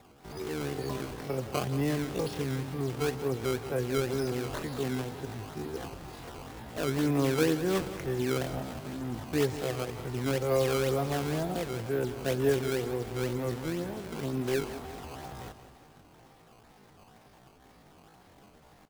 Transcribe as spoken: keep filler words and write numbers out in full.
tratamientos e incluso pues, talleres de psicomotricidad. Hay uno de ellos que ya empieza a la primera hora de la mañana, que es el taller de los buenos días, donde